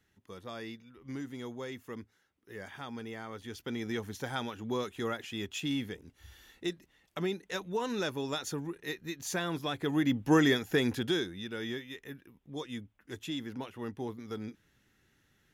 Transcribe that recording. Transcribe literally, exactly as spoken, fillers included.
but I moving away from yeah, how many hours you're spending in the office to how much work you're actually achieving. It, I mean, at one level, that's a. It, it sounds like a really brilliant thing to do. You know, you, you, it, what you achieve is much more important than